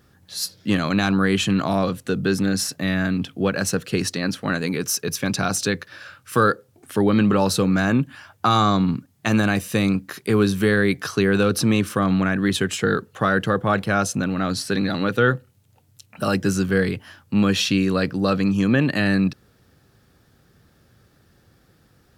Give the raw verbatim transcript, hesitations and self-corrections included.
you know, an admiration of the business and what S F K stands for. And I think it's it's fantastic for for women, but also men. Um, and then I think it was very clear, though, to me from when I'd researched her prior to our podcast and then when I was sitting down with her, that, like, this is a very mushy, like, loving human. And